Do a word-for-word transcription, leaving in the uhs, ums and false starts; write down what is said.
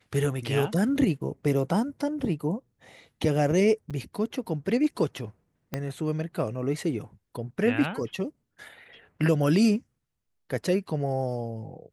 Pero me quedó ¿Ya? tan rico, pero tan, tan rico, que agarré bizcocho, compré bizcocho en el supermercado, no lo hice yo. Compré el ¿Ya? bizcocho, lo molí, ¿cachai? Como